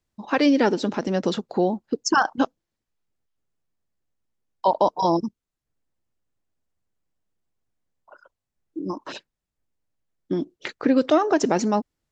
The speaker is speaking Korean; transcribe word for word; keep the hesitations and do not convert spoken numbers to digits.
할인이라도 좀 받으면 더 좋고. 협차, 협, 어, 어, 어. 어, 음. 그리고 또 한 가지 마지막